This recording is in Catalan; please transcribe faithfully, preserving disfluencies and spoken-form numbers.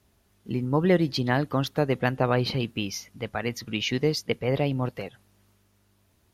L'immoble original consta de planta baixa i pis, de parets gruixudes de pedra i morter.